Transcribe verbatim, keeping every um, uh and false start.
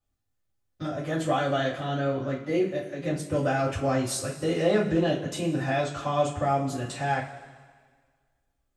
uh, against Rayo Vallecano, like they against Bilbao twice. Like they, they have been a, a team that has caused problems in attack.